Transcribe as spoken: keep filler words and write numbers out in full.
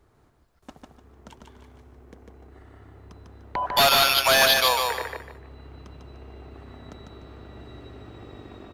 Hold on to my escort.